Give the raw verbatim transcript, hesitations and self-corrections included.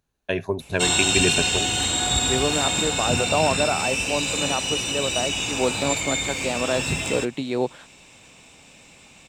IPhone seventeen भी ले सकता हूँ। देखो मैं आपको एक बात बताऊं, अगर आईफोन तो मैंने आपको इसलिए बताया क्योंकि बोलते हैं उसमें अच्छा कैमरा है, सिक्योरिटी ये वो।